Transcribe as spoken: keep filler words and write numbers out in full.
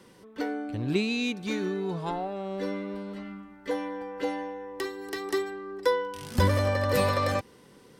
can lead you home.